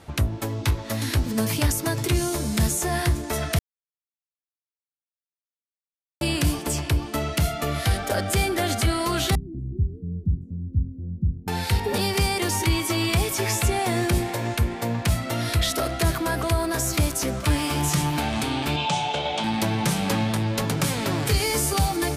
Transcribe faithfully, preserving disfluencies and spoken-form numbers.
Вновь я смотрю назад. Тот день дождю уже не верю среди этих стен, что так могло на свете быть. Ты словно